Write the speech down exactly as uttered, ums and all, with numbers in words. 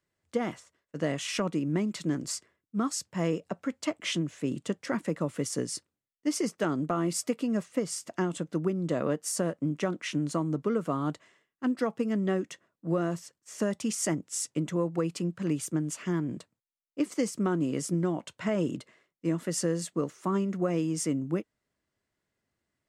Death for their shoddy maintenance must pay a protection fee to traffic officers. This is done by sticking a fist out of the window at certain junctions on the boulevard and dropping a note worth thirty cents into a waiting policeman's hand. If this money is not paid, the officers will find ways in which